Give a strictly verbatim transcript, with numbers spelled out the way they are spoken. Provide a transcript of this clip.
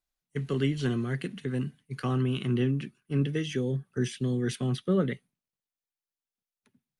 It believes in a market-driven economy and in individual personal responsibility.